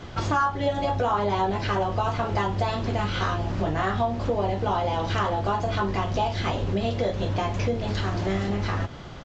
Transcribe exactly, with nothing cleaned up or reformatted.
ทราบเรื่องเรียบร้อยแล้วนะคะแล้วก็ทำการแจ้งไปทางหัวหน้าห้องครัวเรียบร้อยแล้วค่ะแล้วก็จะทำการแก้ไขไม่ให้เกิดเหตุการณ์ขึ้นในครั้งหน้านะคะ